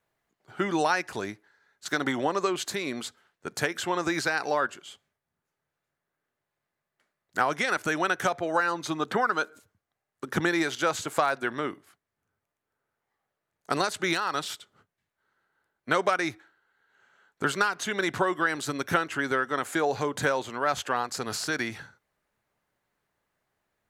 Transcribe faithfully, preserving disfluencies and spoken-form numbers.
who likely is going to be one of those teams that takes one of these at-larges. Now, again, if they win a couple rounds in the tournament, the committee has justified their move. And let's be honest, nobody, there's not too many programs in the country that are going to fill hotels and restaurants in a city